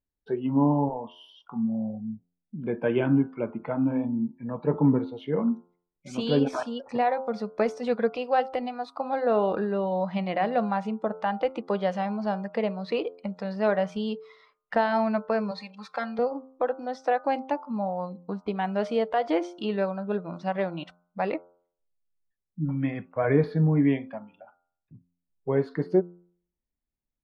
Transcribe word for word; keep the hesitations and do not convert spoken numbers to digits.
seguimos como detallando y platicando en, en otra conversación, en otra Sí, llamada. sí, claro, por supuesto. Yo creo que igual tenemos como lo, lo general, lo más importante, tipo ya sabemos a dónde queremos ir, entonces ahora sí cada uno podemos ir buscando por nuestra cuenta, como ultimando así detalles y luego nos volvemos a reunir, ¿vale? Me parece muy bien, Camila. Pues que estés